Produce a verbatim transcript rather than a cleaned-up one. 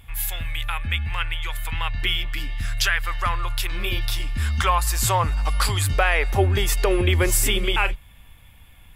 Phone me, I make money off of my B B. Drive around looking sneaky. Glasses on, I cruise by. Police don't even see me. I